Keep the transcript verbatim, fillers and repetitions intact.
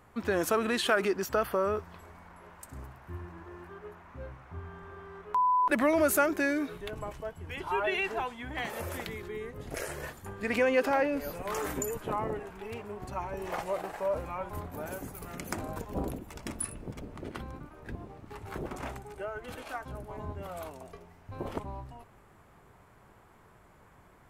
something, so we can at least try to get this stuff up. The broom or something. Yeah, my fucking bitch, you did tell me you had this city, bitch. Did it get on your tires? No, bitch, I already need new tires. What the fuck? And all this blasting around. Girl, get this out your window.